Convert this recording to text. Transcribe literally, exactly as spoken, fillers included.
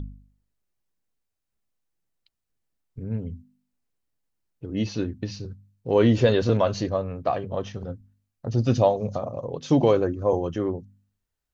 嗯，有意思，有意思。我以前也是蛮喜欢打羽毛球的，但是自从呃我出国了以后，我就